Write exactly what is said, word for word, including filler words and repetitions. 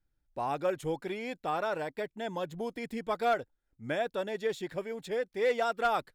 પાગલ છોકરી. તારા રેકેટને મજબૂતીથી પકડ. મેં તને જે શીખવ્યું છે તે યાદ રાખ.